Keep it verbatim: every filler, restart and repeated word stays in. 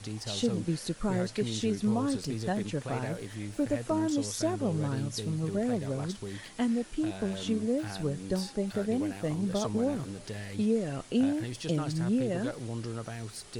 details. Shouldn't be surprised if she's mighty petrified, for the farm is several miles from the railroad, and the people um, she lives with don't think of anything but work. Yeah, in and yeah. Wandering about.